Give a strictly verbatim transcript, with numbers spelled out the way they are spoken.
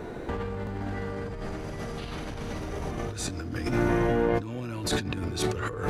Listen to me. No one else can do this but her.